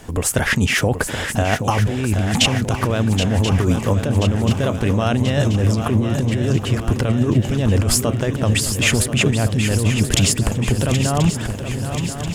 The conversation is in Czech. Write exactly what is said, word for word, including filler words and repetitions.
To byl strašný šok, aby k čemu takovému nemohlo dojít. On ten hladomor teda primárně nevznikl kvůli tomu, že těch potravin byl úplně nedostatek, tam šlo spíš o nějaký nerovný přístup k potravinám.